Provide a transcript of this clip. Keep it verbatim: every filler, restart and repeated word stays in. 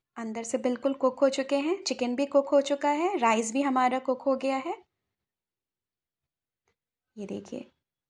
अंदर से बिल्कुल कुक हो चुके हैं, चिकन भी कुक हो चुका है, राइस भी हमारा कुक हो गया है। ये देखिए